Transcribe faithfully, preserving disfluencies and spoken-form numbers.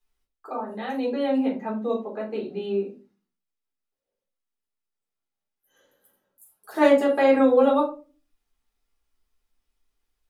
ก่อนหน้านี้ก็ยังเห็นทำตัวปกติดี ใครจะไปรู้ล่ะว่า